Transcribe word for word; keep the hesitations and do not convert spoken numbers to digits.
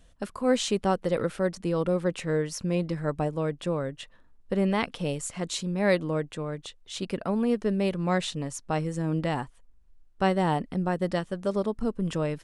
Of course she thought that it referred to the old overtures made to her by Lord George, but in that case, had she married Lord George, she could only have been made a marchioness by his own death. By that, and by the death of the little Popenjoy